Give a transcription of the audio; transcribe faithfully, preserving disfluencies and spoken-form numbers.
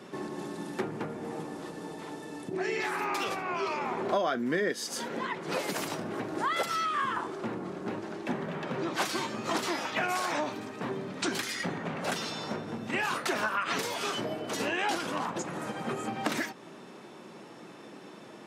Oh, I missed.